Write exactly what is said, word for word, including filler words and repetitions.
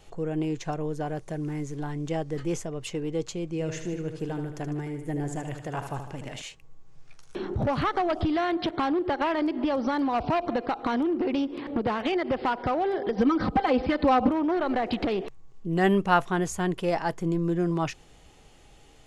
کورنۍ چارو وزارت ترمنځ لانجه د دې سبب شوې ده چې د یو شمېر وکیلانو ترمنځ د نظر اختلافات پیدا شي. خو هغه وکیلان چې قانون ته غاړه نږدي او ځان موافق د قانون ګڼي نو د هغې نه دفاع کول زموږ خپل حیثیت او ابرو نور هم راټیټوي. نن په افغانستان کې اته نیم میلیون ماشومان